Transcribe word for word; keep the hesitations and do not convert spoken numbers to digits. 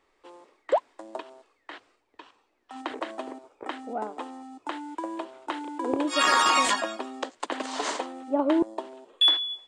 Wow. We need to have Yahoo!